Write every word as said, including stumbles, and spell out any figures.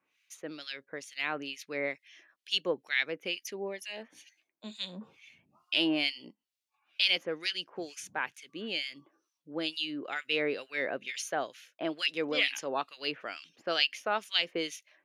similar personalities where people gravitate towards us, Mhm. and and it's a really cool spot to be in when you are very aware of yourself and what you're willing Yeah. to walk away from. So, like, soft life is